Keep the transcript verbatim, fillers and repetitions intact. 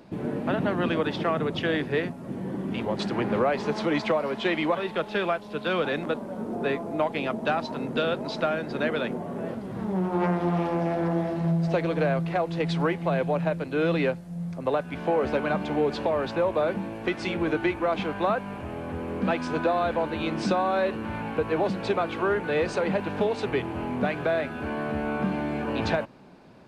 I don't know really what he's trying to achieve here. He wants to win the race. That's what he's trying to achieve. He well, he's got two laps to do it in, but they're knocking up dust and dirt and stones and everything. Let's take a look at our Caltex replay of what happened earlier on the lap before as they went up towards Forest Elbow. Fitzy with a big rush of blood, makes the dive on the inside, but there wasn't too much room there, so he had to force a bit. Bang, bang. He tapped.